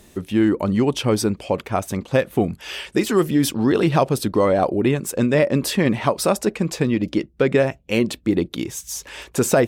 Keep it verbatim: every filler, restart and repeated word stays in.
review on your chosen podcasting platform. These reviews really help us to grow our audience, and that in turn helps us to continue to get bigger and better guests. To say